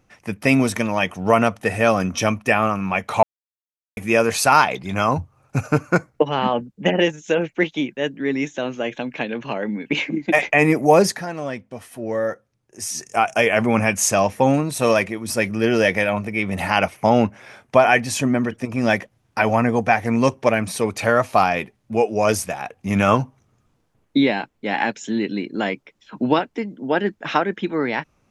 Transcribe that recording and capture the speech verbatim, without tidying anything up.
the thing was going to like run up the hill and jump down on my car like the other side, you know? Wow, that is so freaky. That really sounds like some kind of horror movie. and, and it was kind of like before I, I, everyone had cell phones. So like, it was like literally like, I don't think I even had a phone, but I just remember thinking like, I want to go back and look, but I'm so terrified. What was that, you know? Yeah, yeah, absolutely. Like, what did, what did, how did people react?